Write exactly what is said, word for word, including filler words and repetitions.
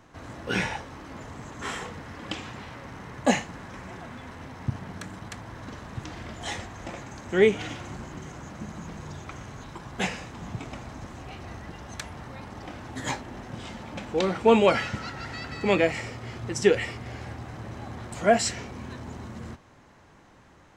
Three. Four. One more. Come on, guys. Let's do it. Press.